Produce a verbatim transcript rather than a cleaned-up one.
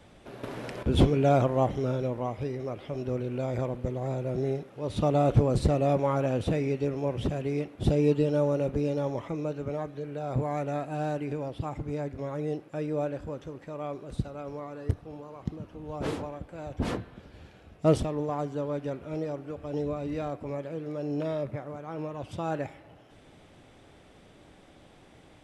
بسم الله الرحمن الرحيم. الحمد لله رب العالمين، والصلاة والسلام على سيد المرسلين سيدنا ونبينا محمد بن عبد الله وعلى آله وصحبه أجمعين. أيها الإخوة الكرام، السلام عليكم ورحمة الله وبركاته. أسأل الله عز وجل أن يرزقني وإياكم العلم النافع والعمل الصالح.